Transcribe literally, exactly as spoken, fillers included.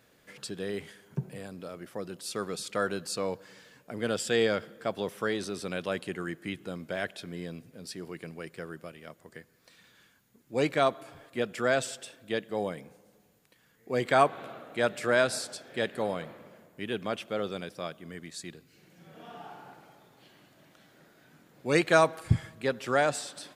today and uh, before the service started, so I'm going to say a couple of phrases and I'd like you to repeat them back to me and, and see if we can wake everybody up, okay? Wake up, get dressed, get going. Wake up, get dressed, get going. You did much better than I thought. You may be seated. Wake up, get dressed,